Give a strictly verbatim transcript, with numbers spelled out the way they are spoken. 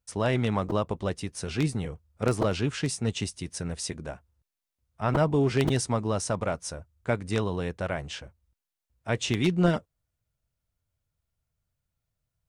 Слайми могла поплатиться жизнью, разложившись на частицы навсегда. Она бы уже не смогла собраться, как делала это раньше. Очевидно,